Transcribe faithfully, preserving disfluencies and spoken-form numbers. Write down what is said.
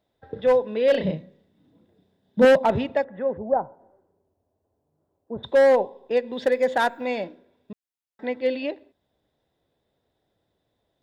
जो मेल है वो अभी तक जो हुआ उसको एक दूसरे के साथ में रखने के लिए